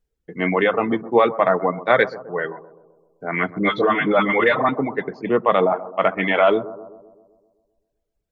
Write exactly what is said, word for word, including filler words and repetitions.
es memoria RAM virtual para aguantar ese juego. O sea, no es, no es solamente, la memoria RAM como que te sirve para, la, para generar